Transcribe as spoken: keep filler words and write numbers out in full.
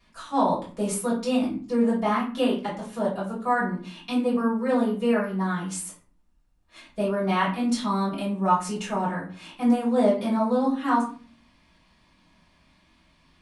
Called, they slipped in through the back gate at the foot of the garden, and they were really very nice. They were Nat and Tom and Roxy Trotter, and they lived in a little house